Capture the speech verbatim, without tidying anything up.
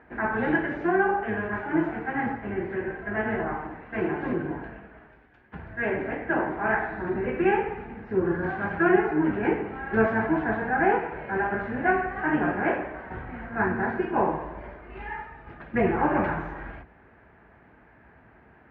apoyándote solo en las razones que están en el secretario de abajo. Venga, tú mismo. Perfecto. Ahora, ponte de pie, subes los bastones, muy bien. Los ajustas otra vez a la proximidad, arriba otra vez. Fantástico. Venga, otro más.